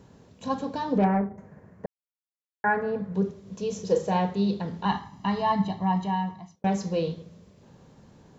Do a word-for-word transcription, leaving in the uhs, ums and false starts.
Choa that Rani Buddhist Society and Ayana Raja Expressway.